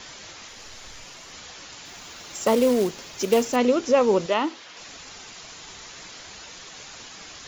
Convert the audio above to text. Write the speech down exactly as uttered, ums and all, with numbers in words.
салют тебя салют зовут да